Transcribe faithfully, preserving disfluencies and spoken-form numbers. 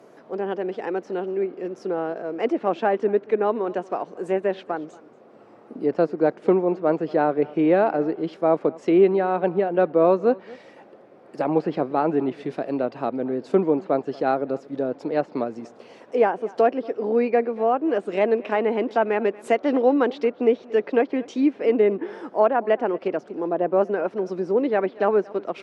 Und dann hat er mich einmal zu einer, zu einer ähm, N T V-Schalte mitgenommen und das war auch sehr, sehr spannend. Jetzt hast du gesagt, fünfundzwanzig Jahre her. Also ich war vor zehn Jahren hier an der Börse. Da muss sich ja wahnsinnig viel verändert haben, wenn du jetzt fünfundzwanzig Jahre das wieder zum ersten Mal siehst. Ja, es ist deutlich ruhiger geworden. Es rennen keine Händler mehr mit Zetteln rum. Man steht nicht knöcheltief in den Orderblättern. Okay, das tut man bei der Börseneröffnung sowieso nicht, aber ich glaube, es wird auch